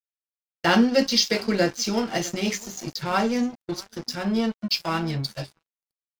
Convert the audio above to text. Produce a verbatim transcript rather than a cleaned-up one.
Dann wird die Spekulation als nächstes Italien, Großbritannien und Spanien treffen.